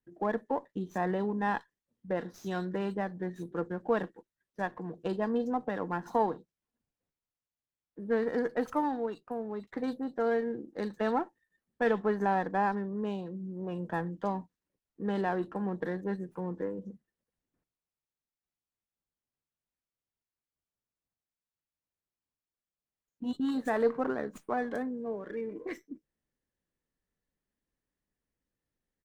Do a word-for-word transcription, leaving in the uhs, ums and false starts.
cuerpo y sale una versión de ella de su propio cuerpo, o sea, como ella misma pero más joven. Entonces, es, es como muy, como muy creepy todo el, el tema, pero pues la verdad a mí me, me encantó. Me la vi como tres veces, como te dije. Y sale por la espalda, ay, no, horrible.